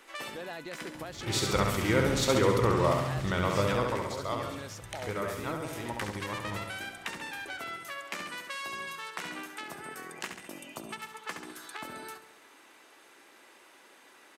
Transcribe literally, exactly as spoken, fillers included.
Y se transfirió el ensayo a otro lugar, menos dañado por las tablas, pero al final decidimos continuar con él.